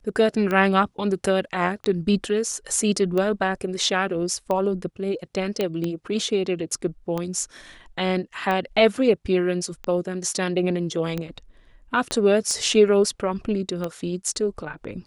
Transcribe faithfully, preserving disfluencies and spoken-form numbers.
The curtain rang up on the third act, and Beatrice, seated well back in the shadows, followed the play attentively, appreciated its good points, and had every appearance of both understanding and enjoying it. Afterwards, she rose promptly to her feet, still clapping.